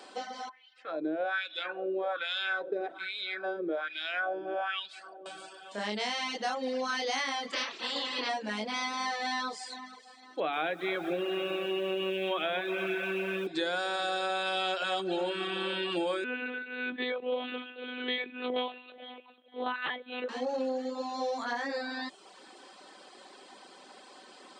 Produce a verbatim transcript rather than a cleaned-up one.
فنادوا ولا تحين مناص فنادوا ولا تحين مناص وعجبوا أن جاءهم منذر منهم وعجبوا أن